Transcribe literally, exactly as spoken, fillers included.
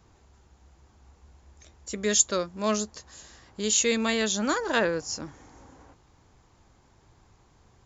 тебе что может еще и моя жена нравится